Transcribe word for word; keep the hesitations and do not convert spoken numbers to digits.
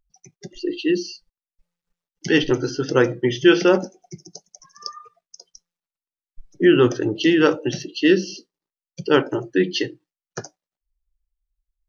sekiz beş nokta sıfıra gitmek istiyorsa yüz doksan iki yüz altmış sekiz dört nokta iki.